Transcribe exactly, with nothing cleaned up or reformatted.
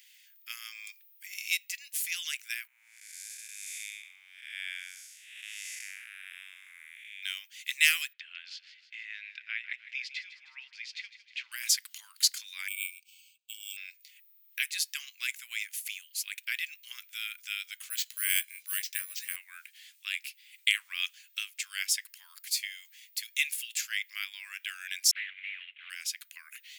Um, it didn't feel like that. No, and now it does. And I, I these two worlds, these two Jurassic Parks colliding. Um, I just don't like the way it feels. Like, I didn't want the, the, the Chris Pratt and Bryce Dallas Howard, like, era of Jurassic Park to to infiltrate my Laura Dern and Sam Neill Jurassic Park.